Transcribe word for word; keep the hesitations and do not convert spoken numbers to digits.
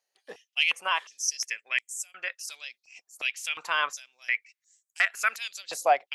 Like, it's not consistent. Like, some day, so, like, it's like, sometimes I'm, like, I, sometimes I'm just, like,